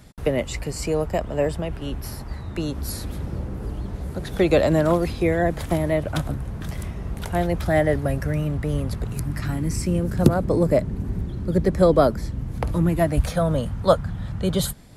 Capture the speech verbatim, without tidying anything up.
spinach. Because see, look at, there's my beets. Beets. Looks pretty good. And then over here I planted, um, finally planted my green beans. But you can kind of see them come up. But look at, look at the pill bugs. Oh my God, they kill me. Look, they just